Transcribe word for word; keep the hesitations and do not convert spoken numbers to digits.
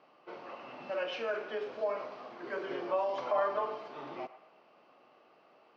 And I should at this point because it involves cardinal.